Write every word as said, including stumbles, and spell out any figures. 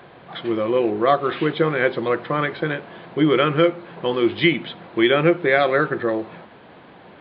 with a little rocker switch on it. It had some electronics in it. We would unhook on those Jeeps. We'd unhook the idle air control,